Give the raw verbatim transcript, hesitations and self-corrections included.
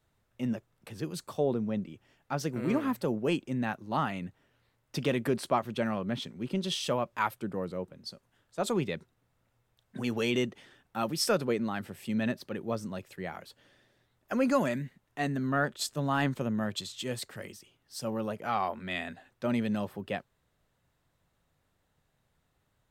in the because it was cold and windy. I was like, mm. we don't have to wait in that line to get a good spot for general admission. We can just show up after doors open. So, so that's what we did. We waited. Uh, we still had to wait in line for a few minutes, but it wasn't like three hours. And we go in, and the merch, the line for the merch is just crazy. So we're like, oh, man, don't even know if we'll get